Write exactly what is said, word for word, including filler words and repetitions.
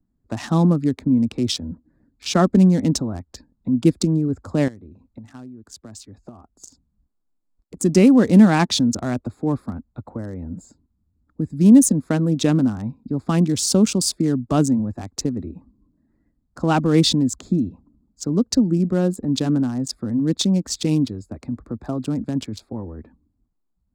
the helm of your communication, sharpening your intellect and gifting you with clarity in how you express your thoughts. It's a day where interactions are at the forefront, Aquarians. With Venus in friendly Gemini, you'll find your social sphere buzzing with activity. Collaboration is key, so look to Libras and Geminis for enriching exchanges that can propel joint ventures forward.